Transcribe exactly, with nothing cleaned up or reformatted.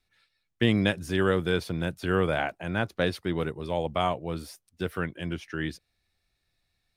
being net zero this and net zero that. And that's basically what it was all about, was different industries